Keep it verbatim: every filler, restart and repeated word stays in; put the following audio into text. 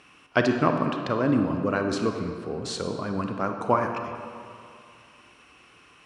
I did not want to tell anyone what I was looking for, so I went about quietly.